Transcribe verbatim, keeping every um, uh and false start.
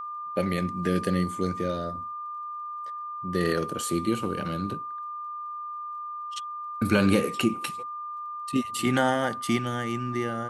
También debe tener influencia de otros sitios, obviamente. En plan, que, que- que- sí, China, China, India.